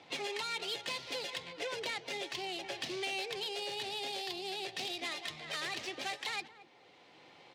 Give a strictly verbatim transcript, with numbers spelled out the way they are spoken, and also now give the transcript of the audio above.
तुम्हारी तक ढूंढा तुझे मैंने, तेरा आज पता